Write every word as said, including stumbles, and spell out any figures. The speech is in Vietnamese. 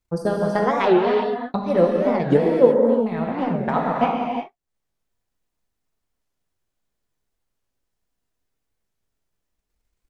Hồ sơ màu xanh lá cây á, ông thấy được là giữa luôn nguyên màu đó hay màu đỏ màu khác?